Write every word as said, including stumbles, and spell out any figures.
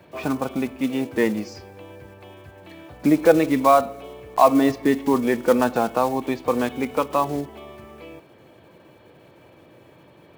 Option पर click कीजिए pages. Click करने के बाद अब मैं इस पेज को डिलीट करना चाहता हूँ तो इस पर मैं क्लिक करता हूँ।